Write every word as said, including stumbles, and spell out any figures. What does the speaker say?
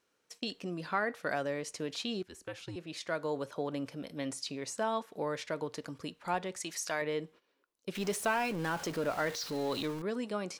Feet can be hard for others to achieve, especially if you struggle with holding commitments to yourself or struggle to complete projects you've started. If you decide not to go to art school, you're really going to